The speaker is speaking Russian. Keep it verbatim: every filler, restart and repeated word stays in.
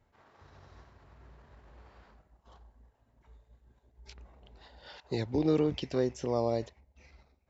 я буду руки твои целовать